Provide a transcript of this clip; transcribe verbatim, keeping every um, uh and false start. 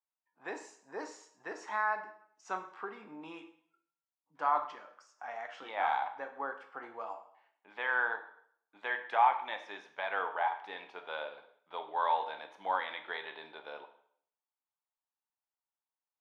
This this this had some pretty neat dog jokes. I actually yeah. thought that worked pretty well. Their their dogness is better wrapped into the the world, and it's more integrated into the